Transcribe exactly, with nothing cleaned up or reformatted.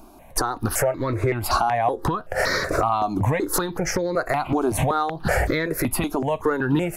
Top, the front one here is high output. Um, great flame control on the Atwood as well. And if you take a look right underneath,